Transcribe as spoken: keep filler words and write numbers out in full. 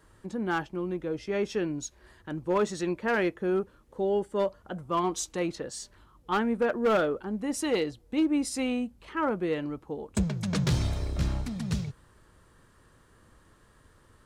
international negotiations, and voices in Carriacou call for advanced status. I'm Yvette Rowe, and this is B B C Caribbean Report.